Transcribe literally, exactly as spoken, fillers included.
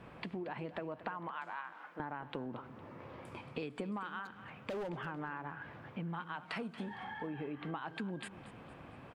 Tepura hia taua tamara naratura. E te maa taua mahanara e maa taiti o i hei te maa tumutu.